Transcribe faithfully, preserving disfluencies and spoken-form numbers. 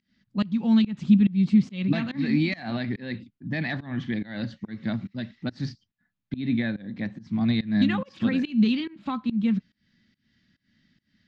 Like you only get to keep it if you two stay together. Like, yeah, like like then everyone would just be like, all right, let's break up. Like let's just be together, get this money, and then. You know what's crazy? It. They didn't fucking give